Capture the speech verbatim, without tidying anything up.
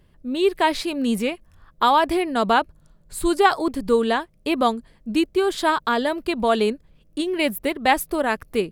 মীর কাসিম নিজে, আওয়াধের নবাব সুজা উদ দৌলা এবং দ্বিতীয় শাহ আলমকে বলেন ইংরেজদের ব্যস্ত রাখতে।